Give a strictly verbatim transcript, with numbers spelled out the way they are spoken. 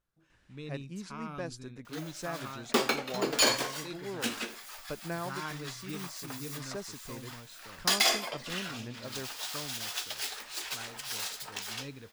had easily bested the great savages of the waterfalls of the world. But now God the receding seas necessitated so constant abandonment of their so much stuff. Like the, the negative